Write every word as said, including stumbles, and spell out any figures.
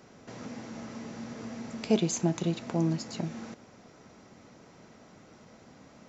кэрри смотреть полностью